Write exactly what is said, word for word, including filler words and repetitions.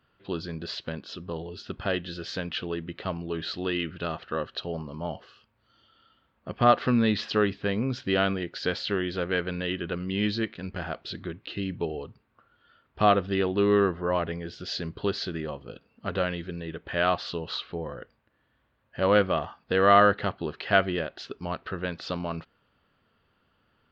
is indispensable, as the pages essentially become loose-leaved after I've torn them off. Apart from these three things, the only accessories I've ever needed are music and perhaps a good keyboard. Part of the allure of writing is the simplicity of it. I don't even need a power source for it. However, there are a couple of caveats that might prevent someone